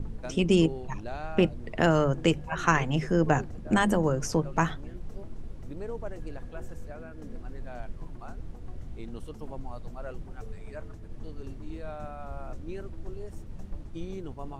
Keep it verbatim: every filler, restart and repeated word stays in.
ที่ดีอะปิดเอ่อติดตาข่ายนี่คือแบบน่าจะเวิร์กสุดปะ